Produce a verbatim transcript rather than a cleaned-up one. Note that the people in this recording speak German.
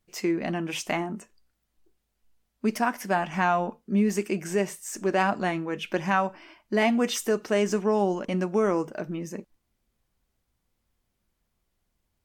to and understand. We talked about how music exists without language, but how language still plays a role in the world of music.